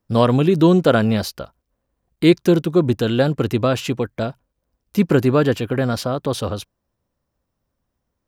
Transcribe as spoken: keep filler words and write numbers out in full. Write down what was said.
Normally दोन तरांनी आसता. एक तर तुका भितरल्यान प्रतिभा आसची पडटा, ती प्रतिभा जाचेकडेन आसा तो सहज